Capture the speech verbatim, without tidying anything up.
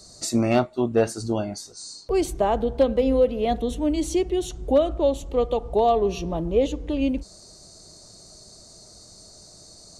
conhecimento dessas doenças. O Estado também orienta os municípios quanto aos protocolos de manejo clínico